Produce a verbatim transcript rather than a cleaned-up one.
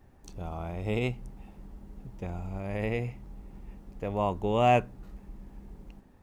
จอยจอยจะบอกกูว่า